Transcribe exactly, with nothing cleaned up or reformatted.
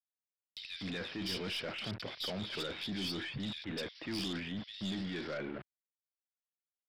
Il a fait des recherches importantes sur la philosophie et la théologie médiévale.